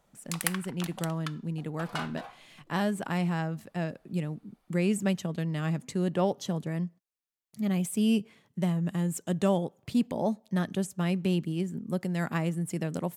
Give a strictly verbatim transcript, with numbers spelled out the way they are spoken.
and things that need to grow and we need to work on. But as I have, uh, you know, raised my children, now I have two adult children, and I see them as adult people, not just my babies, and look in their eyes and see their little